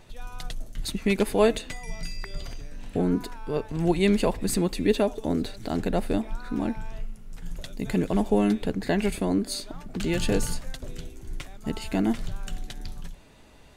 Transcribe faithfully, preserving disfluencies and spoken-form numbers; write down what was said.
Was mich mega freut. Und wo ihr mich auch ein bisschen motiviert habt. Und danke dafür schon mal. Den können wir auch noch holen. Der hat einen Kleinschritt für uns. D H S. Hätte ich gerne.